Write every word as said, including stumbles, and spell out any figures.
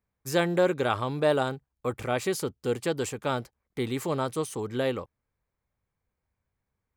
Alexander Graham बेलान अठराशें सत्तर च्या दशकांत टेलिफोनाचो सोद लायलो.